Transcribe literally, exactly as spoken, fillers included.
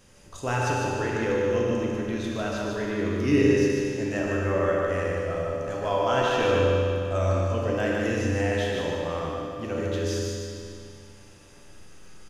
Classical radio, locally produced classical radio is in that regard. And, uh, and while my show, um, Overnight, is national, um, you know, it just,